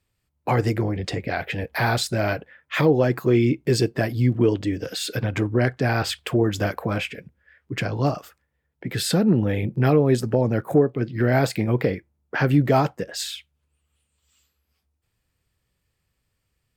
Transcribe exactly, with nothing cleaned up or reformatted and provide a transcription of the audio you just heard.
are they going to take action? It asks that, how likely is it that you will do this? And a direct ask towards that question, which I love. Because suddenly, not only is the ball in their court, but you're asking, okay, have you got this?